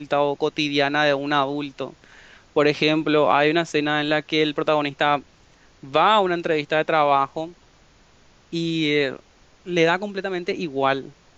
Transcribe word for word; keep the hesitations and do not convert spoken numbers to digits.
o cotidiana de un adulto. Por ejemplo, hay una escena en la que el protagonista va a una entrevista de trabajo y eh, le da completamente igual